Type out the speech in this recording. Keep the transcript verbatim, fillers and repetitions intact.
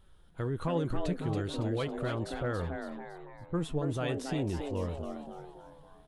I recall in particular some white-crowned sparrows, the first ones I had seen in Florida.